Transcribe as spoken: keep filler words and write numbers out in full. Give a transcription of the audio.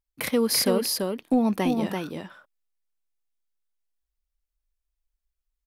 créosol, créosol ou en tailleur.